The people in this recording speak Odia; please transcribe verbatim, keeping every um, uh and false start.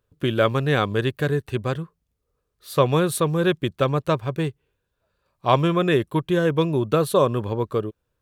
ପିଲାମାନେ ଆମେରିକାରେ ଥିବାରୁ, ସମୟ ସମୟରେ ପିତାମାତା ଭାବେ ଆମେମାନେ ଏକୁଟିଆ ଏବଂ ଉଦାସ ଅନୁଭବ କରୁ।